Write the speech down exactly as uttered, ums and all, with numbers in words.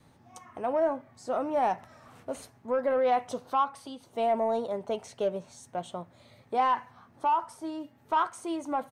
And I will. So, um, yeah. Let's, we're going to react to Foxy's Family and Thanksgiving Special. Yeah, Foxy. Foxy is my